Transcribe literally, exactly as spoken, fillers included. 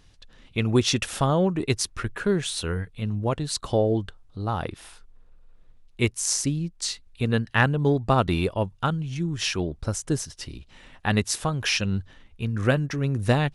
in which it found its precursor in what is called life, its seat in an animal body of unusual plasticity, and its function in rendering that